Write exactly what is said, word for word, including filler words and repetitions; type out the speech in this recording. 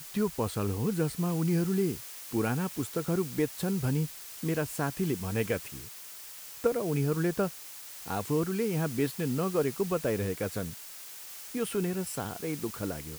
त्यो पसल हो जसमा उनीहरूले पुराना पुस्तकहरू बेच्छन् भनी मेरा साथीले भनेका थिए। तर उनीहरूले त आफूहरूले यहाँ बेच्ने नगरेको बताइरहेका छन्। यो सुनेर साह्रै दुःख लाग्यो।